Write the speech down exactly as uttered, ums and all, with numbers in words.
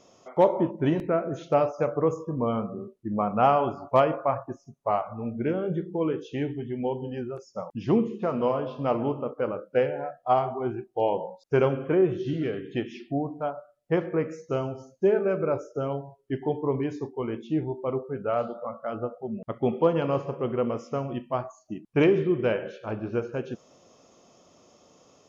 A COP trinta está se aproximando e Manaus vai participar num grande coletivo de mobilização. Junte-se a nós na luta pela terra, águas e povos. Serão três dias de escuta, reflexão, celebração e compromisso coletivo para o cuidado com a casa comum. Acompanhe a nossa programação e participe. três do dez às dezessete horas.